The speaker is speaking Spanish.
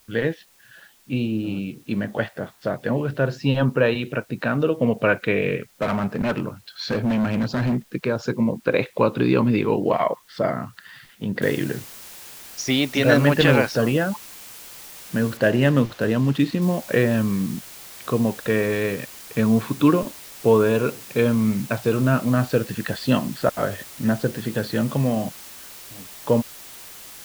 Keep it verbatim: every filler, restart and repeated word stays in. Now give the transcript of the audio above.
inglés y, y me cuesta. O sea, tengo que estar siempre ahí practicándolo como para que, para mantenerlo. Entonces me imagino esa gente que hace como tres, cuatro idiomas y digo, wow, o sea, increíble. Sí, tienes Realmente mucha me razón. gustaría, me gustaría, me gustaría muchísimo em, como que en un futuro poder em, hacer una, una certificación, ¿sabes? Una certificación como